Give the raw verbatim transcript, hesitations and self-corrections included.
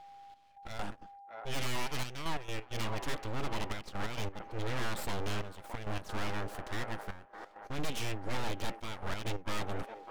Uh, you know, I know you, you know, we talked a little bit about the writing, but you're also known as a freelance writer and photographer. When did you really get that writing bug